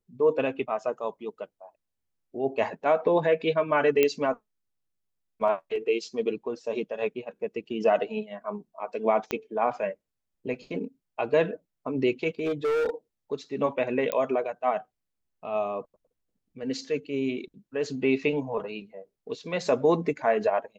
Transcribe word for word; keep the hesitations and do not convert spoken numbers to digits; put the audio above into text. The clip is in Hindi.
दो तरह की भाषा का उपयोग करता है। वो कहता तो है कि हमारे देश में हमारे देश में बिल्कुल सही तरह की हरकतें की जा रही हैं, हम आतंकवाद के खिलाफ हैं, लेकिन अगर हम देखें कि जो कुछ दिनों पहले और लगातार मिनिस्ट्री की प्रेस ब्रीफिंग हो रही है, उसमें सबूत दिखाए जा रहे